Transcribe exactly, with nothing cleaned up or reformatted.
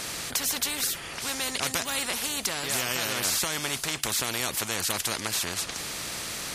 to seduce women I in the way that he does. Yeah, yeah, yeah, yeah. There's so many people signing up for this after that message.